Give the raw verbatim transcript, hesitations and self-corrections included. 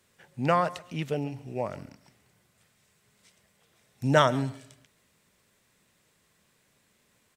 Not even one. None.